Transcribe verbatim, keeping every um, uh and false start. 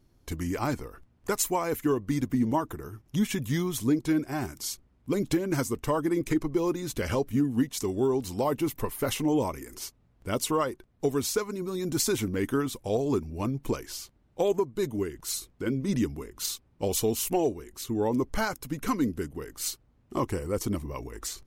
to be either. That's why if you're a B two B marketer, you should use LinkedIn Ads. LinkedIn has the targeting capabilities to help you reach the world's largest professional audience. That's right. Over seventy million decision makers all in one place. All the big wigs and medium wigs. Also small wigs who are on the path to becoming big wigs. Okay, that's enough about wigs.